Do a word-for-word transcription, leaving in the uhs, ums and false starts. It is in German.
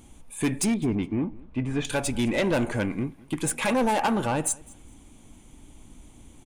Für diejenigen, die diese Strategien ändern könnten, gibt es keinerlei Anreiz,